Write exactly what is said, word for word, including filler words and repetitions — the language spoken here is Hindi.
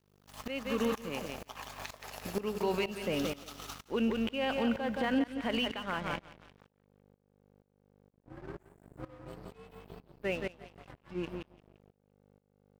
वे गुरु थे, गुरु गोविंद सिंह। उन, उनके उनका जन्म स्थली कहाँ है? सिंह जी